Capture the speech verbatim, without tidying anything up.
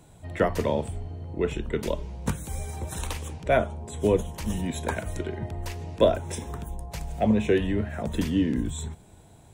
drop it off, wish it good luck. That's what you used to have to do. But I'm going to show you how to use